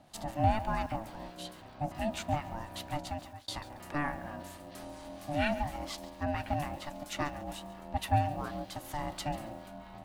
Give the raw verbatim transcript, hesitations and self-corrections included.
The neighboring networks, with each network split into a separate paragraph. Near the list, I make a note of the channels between one to thirteen.